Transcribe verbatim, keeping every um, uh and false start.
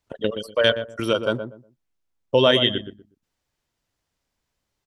Hani orası bayağı meşhur zaten. Kolay geliyor.